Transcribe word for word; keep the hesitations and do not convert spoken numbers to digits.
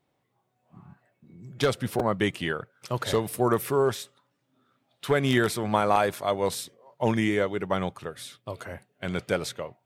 just before my big year. Okay. So for the first twenty years of my life, I was only uh, with the binoculars. Okay. And the telescope.